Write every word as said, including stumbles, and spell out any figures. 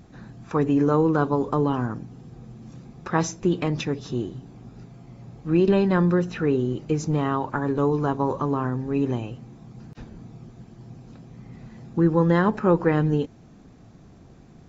for the low-level alarm. Press the Enter key. Relay number three is now our low-level alarm relay. We will now program the